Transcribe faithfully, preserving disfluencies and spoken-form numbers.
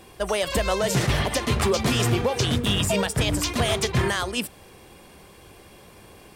The way of demolition, attempting to appease me won't be easy. My stance is planned to deny leaf.